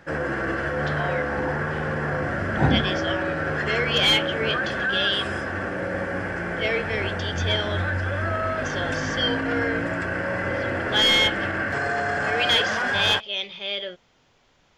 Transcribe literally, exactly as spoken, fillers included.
that is um, very accurate to the game, very, very detailed. It's a silver, it's black, very nice neck and head of